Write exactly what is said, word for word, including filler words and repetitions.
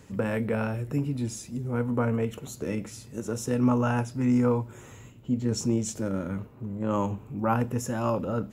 bad guy. I think he just, you know, everybody makes mistakes. As I said in my last video, he just needs to, you know, ride this out. Uh,